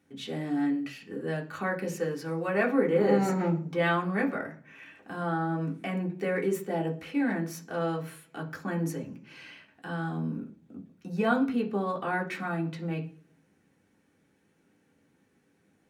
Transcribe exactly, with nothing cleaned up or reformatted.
and the carcasses or whatever it is mm-hmm. downriver. Um, and there is that appearance of a cleansing. Um, young people are trying to make